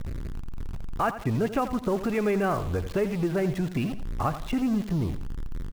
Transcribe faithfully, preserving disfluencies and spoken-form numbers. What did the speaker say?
ఆ చిన్న shop సౌకర్యమైన website design చూసి ఆశ్చర్యమేసింది.